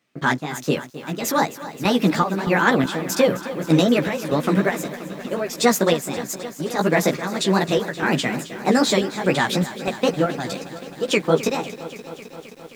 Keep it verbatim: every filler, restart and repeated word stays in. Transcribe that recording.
Podcast Q. And guess what? Now you can call them on your auto insurance too, with the Name Your Price tool from Progressive. It works just the way it sounds. You tell Progressive how much you want to pay for car insurance, and they'll show you coverage options that fit your budget. Get your quote today.